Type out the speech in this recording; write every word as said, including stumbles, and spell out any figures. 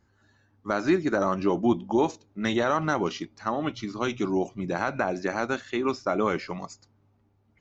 وزیر که در آنجا بود گفت: نگران نباشید، تمام چیزهایی که رخ می‌دهد در جهت خیر و صلاح شماست.